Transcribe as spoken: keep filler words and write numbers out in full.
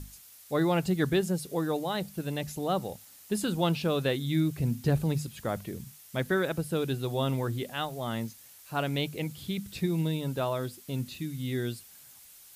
or you want to take your business or your life to the next level, this is one show that you can definitely subscribe to. My favorite episode is the one where he outlines how to make and keep two million dollars in two years